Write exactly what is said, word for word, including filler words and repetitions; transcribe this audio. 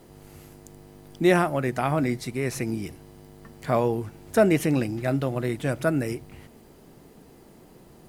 呢一刻我哋打開你自己嘅聖言，求真理聖靈引導我哋進入真理。